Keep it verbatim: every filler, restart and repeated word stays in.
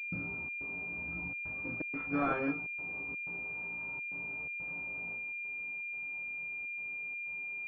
It's drying.